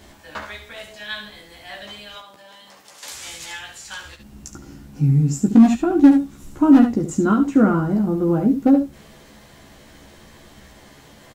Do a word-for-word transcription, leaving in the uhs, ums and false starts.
The brick red done and the ebony all done, and now it's time to... Here's the finished project. Product. It's not dry all the way, but